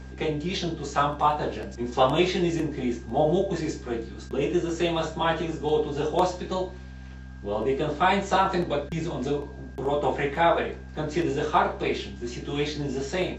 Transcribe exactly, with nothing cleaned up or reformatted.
conditioned to some pathogens. Inflammation is increased, more mucus is produced. Later the same asthmatics go to the hospital. Well, they can find something, but he's on the road of recovery. Consider the heart patient, the situation is the same.